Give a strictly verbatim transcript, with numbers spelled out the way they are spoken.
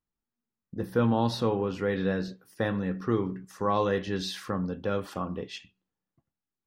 The film also was rated as "family approved" for all ages from the Dove Foundation.